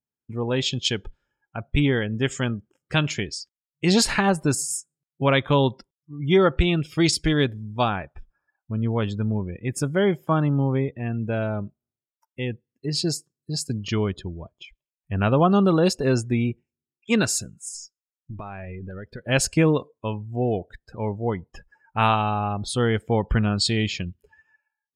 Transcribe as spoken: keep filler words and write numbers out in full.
relationship appear in different countries. It just has this, what I called European free spirit vibe when you watch the movie. It's a very funny movie, and uh, it it's just just a joy to watch. Another one on the list is The Innocents by director Eskil Vogt or Voigt. Uh, I'm sorry for pronunciation.